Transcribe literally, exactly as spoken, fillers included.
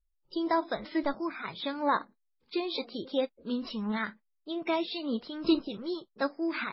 听到粉丝的呼喊声了，真是体贴民情啊！应该是你听见锦觅的呼喊，